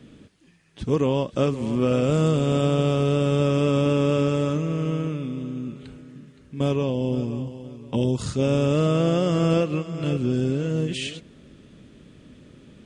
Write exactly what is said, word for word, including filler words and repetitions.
تو را اول مرا آخر نوشت،